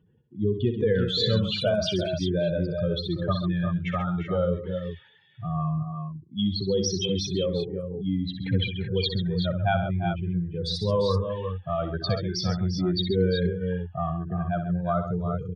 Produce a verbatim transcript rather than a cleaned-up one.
you'll get there so much faster if you do that as opposed to coming in and trying to go um, use the weights that you used to be able to use, because what's going to end up happening is you're going to go slower, uh, your technique's not going to be as good, um, you're going to have more likelihood